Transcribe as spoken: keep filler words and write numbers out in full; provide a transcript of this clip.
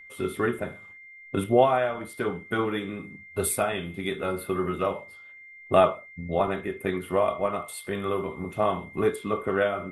this rethink is why are we still building the same to get those sort of results? Like, why not get things right? Why not spend a little bit more time? Let's look around